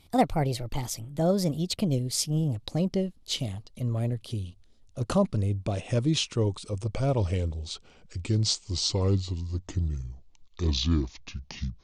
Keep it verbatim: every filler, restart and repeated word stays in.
Other parties were passing, those in each canoe singing a plaintive chant in minor key, accompanied by heavy strokes of the paddle handles against the sides of the canoe, as if to keep